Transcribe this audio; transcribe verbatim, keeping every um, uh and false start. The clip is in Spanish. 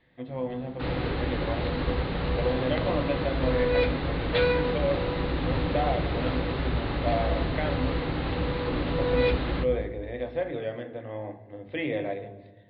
Muchas, muchas personas que trabajan. Por lo general, cuando se trata de profesor, no está, está arrancando, un ciclo de que tiene que hacer y obviamente no, no enfría el aire.